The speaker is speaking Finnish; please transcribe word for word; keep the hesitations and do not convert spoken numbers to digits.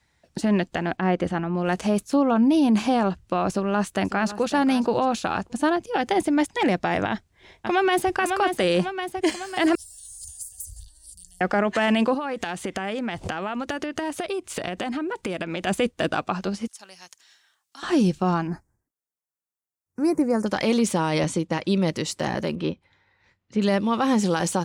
synnyttänyt äiti sanoi mulle, että hei, sulla on niin helppoa sun lasten kanssa, kun sä niin kuin osaat. Mä sanoin, että joo, että ensimmäistä neljä päivää. Kun mä menen sen kanssa kotiin. Enhän joka rupeaa niin kuin hoitaa sitä ja imettää, vaan mun täytyy tehdä se itse. Että enhän mä tiedä, mitä sitten tapahtuu. Sitten se oli ihan, että aivan. Mietin vielä tuota Elisaa ja sitä imetystä jotenkin. Silleen, mua vähän sellainen